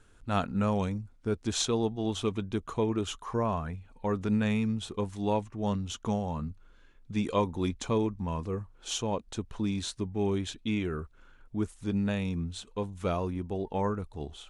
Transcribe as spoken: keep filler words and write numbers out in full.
not knowing that the syllables of a Dakota's cry are the names of loved ones gone, the ugly toad mother sought to please the boy's ear with the names of valuable articles.